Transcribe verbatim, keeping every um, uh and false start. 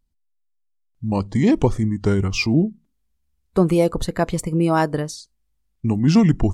«Μα τι έπαθε η μητέρα σου?» τον διέκοψε κάποια στιγμή ο άντρας. «Νομίζω λιποθύμησε